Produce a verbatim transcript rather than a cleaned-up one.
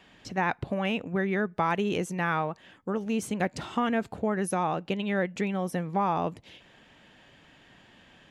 to that point where your body is now releasing a ton of cortisol, getting your adrenals involved.